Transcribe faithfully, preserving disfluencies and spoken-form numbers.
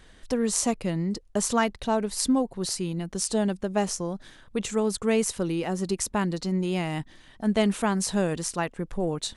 After a second, a slight cloud of smoke was seen at the stern of the vessel, which rose gracefully as it expanded in the air, and then Franz heard a slight report.